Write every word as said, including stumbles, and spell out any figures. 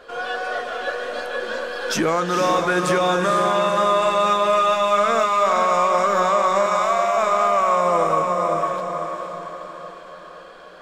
جان را به جانان